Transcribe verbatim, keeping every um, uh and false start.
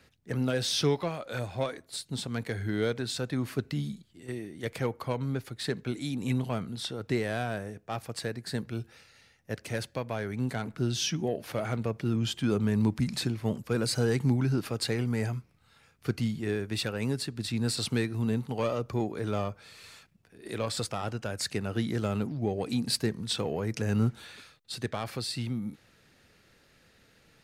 Jamen, når jeg sukker øh, højt, sådan, så man kan høre det, så er det jo fordi, øh, jeg kan jo komme med for eksempel en indrømmelse, og det er, øh, bare for at tage et eksempel, at Kasper var jo ikke engang blevet syv år, før han var blevet udstyret med en mobiltelefon, for ellers havde jeg ikke mulighed for at tale med ham. Fordi øh, hvis jeg ringede til Bettina, så smækkede hun enten røret på, eller, eller også så startede der et skænderi eller en uoverensstemmelse over et eller andet. Så det er bare for at sige...